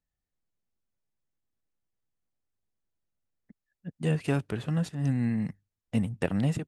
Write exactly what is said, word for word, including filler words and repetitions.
Ya es que las personas en, en internet se